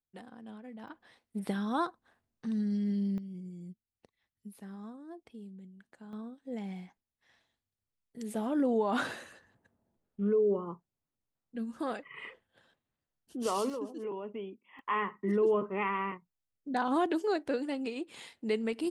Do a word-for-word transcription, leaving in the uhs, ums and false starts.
Đó, đó, đó, đó. Gió. Ừm, gió thì mình có là gió lùa. Lùa. Đúng rồi. Gió lùa, lùa gì? À, lùa gà. Đó, đúng rồi, tưởng là nghĩ đến mấy cái